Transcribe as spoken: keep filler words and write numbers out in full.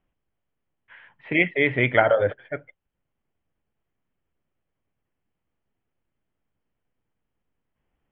Sí, sí, sí, claro. De eso se-